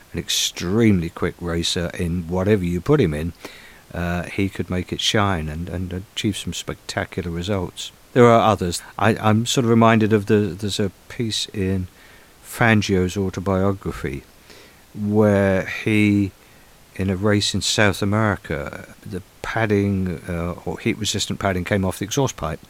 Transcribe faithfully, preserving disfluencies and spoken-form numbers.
an extremely quick racer in whatever you put him in, uh, he could make it shine and, and achieve some spectacular results. There are others. I, I'm sort of reminded of the there's a piece in Fangio's autobiography where he, in a race in South America, the padding uh, or heat resistant padding came off the exhaust pipe,